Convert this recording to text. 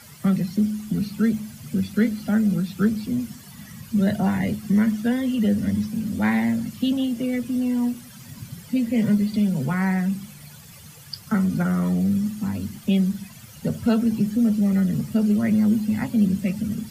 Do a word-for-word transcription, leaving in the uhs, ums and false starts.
I'm just restrict, restrict certain restrictions. But like my son, he doesn't understand why. Like, he needs therapy now. He can't understand why I'm gone. Like in the public, it's too much going on in the public right now. We can't. I can't even take him to